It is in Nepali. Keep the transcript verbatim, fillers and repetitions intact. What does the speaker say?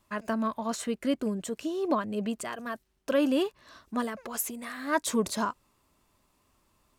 वार्तामा अस्वीकृत हुन्छु कि भन्ने विचार मात्रैले मलाई पसिना छुट्छ।